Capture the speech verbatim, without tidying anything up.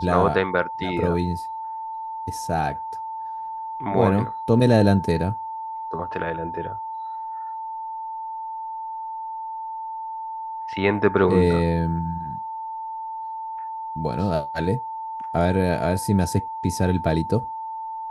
La bota La, la invertida. provincia. Exacto. Bueno, Bueno, tome la delantera. tomaste la delantera. Siguiente pregunta. Em, bueno, dale. A ver, a ver si me haces pisar el palito.